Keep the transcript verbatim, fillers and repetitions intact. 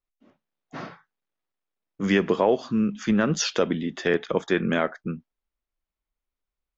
Wir brauchen Finanzstabilität auf den Märkten.